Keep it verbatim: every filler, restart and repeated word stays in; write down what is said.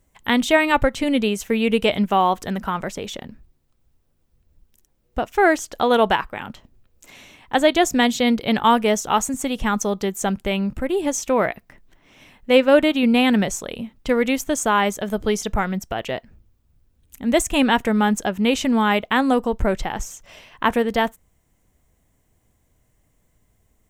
and sharing opportunities for you to get involved in the conversation. But first, a little background. As I just mentioned, in August, Austin City Council did something pretty historic. They voted unanimously to reduce the size of the police department's budget. And this came after months of nationwide and local protests after the death